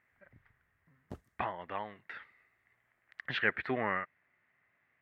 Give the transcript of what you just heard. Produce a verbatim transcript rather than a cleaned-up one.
pendante. Je dirais plutôt un,